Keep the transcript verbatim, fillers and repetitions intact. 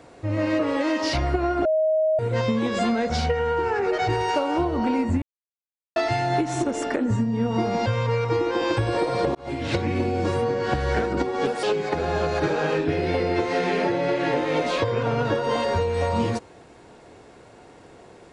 Невзначай того гляди и соскользнет. И жизнь, как будто чья колечко.